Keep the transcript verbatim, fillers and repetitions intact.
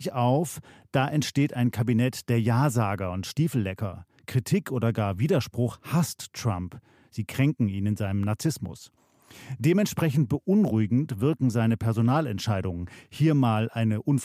auf, da entsteht ein Kabinett der Ja-Sager und Stiefellecker. Kritik oder gar Widerspruch hasst Trump. Sie kränken ihn in seinem Narzissmus. Dementsprechend beunruhigend wirken seine Personalentscheidungen. Hier mal eine